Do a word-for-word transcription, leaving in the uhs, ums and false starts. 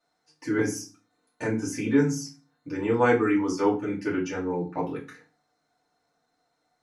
To his antecedents, the new library was open to the general public.